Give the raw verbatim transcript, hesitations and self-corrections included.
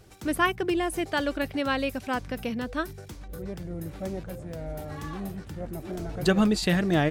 मसाई कबीला से ताल्लुक रखने वाले एक अफराद का कहना था, जब हम इस शहर में आए